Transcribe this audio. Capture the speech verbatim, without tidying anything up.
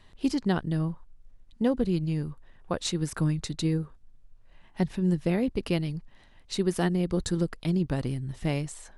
He did not know. Nobody knew what she was going to do. And from the very beginning, she was unable to look anybody in the face.